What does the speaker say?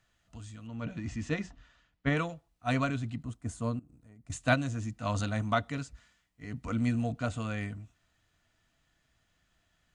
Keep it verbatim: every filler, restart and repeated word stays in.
posición número dieciséis, pero hay varios equipos que son eh, que están necesitados de linebackers, eh, por el mismo caso de